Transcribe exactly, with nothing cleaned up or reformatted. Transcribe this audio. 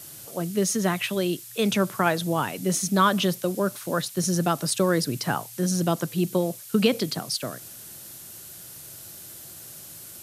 Like, this is actually enterprise-wide. This is not just the workforce. This is about the stories we tell. This is about the people who get to tell stories.